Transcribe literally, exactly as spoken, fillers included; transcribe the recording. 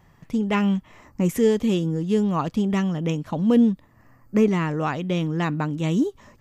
Thiên đăng. Ngày xưa thì người dân gọi thiên đăng là đèn khổng minh. Đây là loại đèn làm bằng giấy,